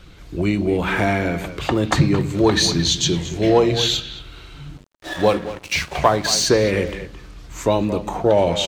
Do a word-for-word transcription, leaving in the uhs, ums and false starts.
We will have plenty of voices to voice what Christ said from the cross.